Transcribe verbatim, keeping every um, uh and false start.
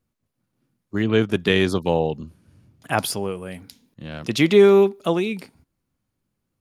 Relive the days of old. Absolutely. Yeah. Did you do a league?